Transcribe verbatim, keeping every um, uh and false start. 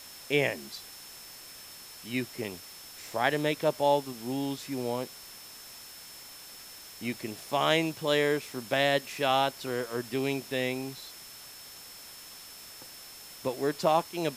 And you can try to make up all the rules you want. You can fine players for bad shots or, or doing things. But we're talking